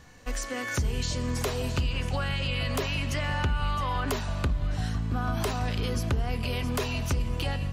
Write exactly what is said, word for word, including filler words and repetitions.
Expectations, they keep weighing me down. My heart is begging me to get